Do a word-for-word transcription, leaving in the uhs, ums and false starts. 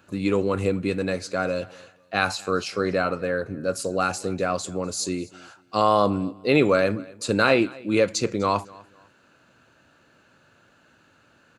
You don't want him being the next guy to ask for a trade out of there. That's the last thing Dallas would want to see. Um, anyway, tonight we have tipping off